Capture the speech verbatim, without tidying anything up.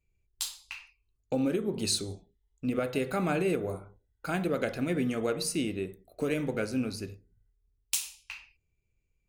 Omuri bugisu nibateeka amareewa kandi bagatamu ebinyobwa bisiire kukora emboga zinuzire.